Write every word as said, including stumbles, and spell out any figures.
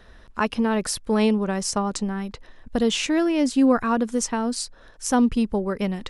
I cannot explain what I saw tonight, but as surely as you were out of this house, some people were in it.